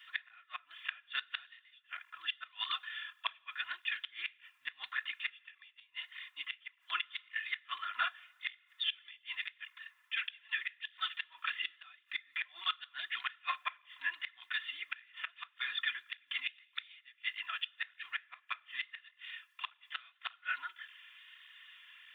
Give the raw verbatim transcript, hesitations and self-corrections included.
Sayın Erdoğan'ı sert sözlerle eleştiren Kılıçdaroğlu, Başbakanın Türkiye'yi demokratikleştirmediğini, nitekim on iki Eylül yasalarına el sürmediğini belirtti. Türkiye'nin üçüncü sınıf demokrasiye layık bir ülke olmadığını, Cumhuriyet Halk Partisi'nin demokrasiyi, bireysel hak ve özgürlükleri genişletmeyi hedeflediğini açıklayan Cumhuriyet Halk Partisi lideri, parti taraftarlarının